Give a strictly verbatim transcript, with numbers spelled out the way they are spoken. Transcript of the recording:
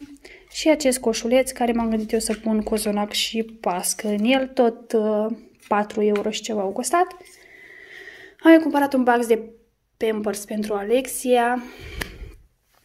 Și acest coșuleț care m-am gândit eu să pun cozonac și pască în el, tot uh, patru euro și ceva au costat. Am cumpărat un box de Pampers pentru Alexia.